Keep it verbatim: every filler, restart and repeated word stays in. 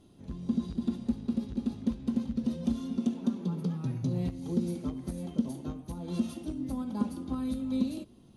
คุยกับแฟนก็ต้องดับไฟถึงตอนดับไฟมี